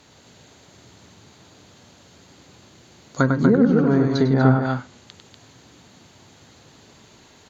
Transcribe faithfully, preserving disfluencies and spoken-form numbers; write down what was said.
Поддерживаю тебя.